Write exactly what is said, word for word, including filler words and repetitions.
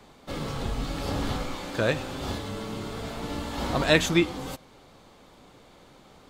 Okay. I'm actually...